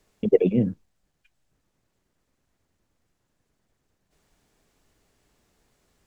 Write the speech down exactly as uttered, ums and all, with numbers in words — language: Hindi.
नहीं पड़ेगी।